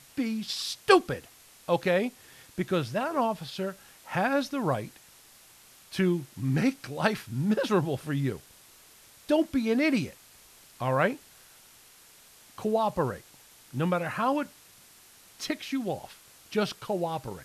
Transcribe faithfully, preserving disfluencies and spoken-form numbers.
be stupid, okay? Because that officer has the right to make life miserable for you. Don't be an idiot, all right? Cooperate. No matter how it ticks you off, just cooperate.